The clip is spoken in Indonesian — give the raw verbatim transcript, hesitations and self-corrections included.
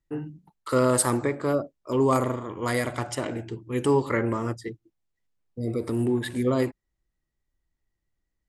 ke sampai ke luar layar kaca gitu. Itu keren banget sih. Sampai tembus gila itu.